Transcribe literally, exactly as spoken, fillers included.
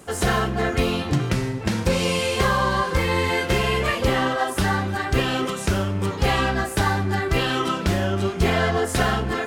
A submarine. We all live in a yellow submarine. Yellow submarine. Yellow submarine. Yellow, yellow, yellow submarine.